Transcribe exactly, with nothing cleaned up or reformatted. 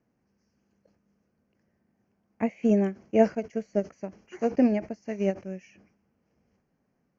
афина я хочу секса что ты мне посоветуешь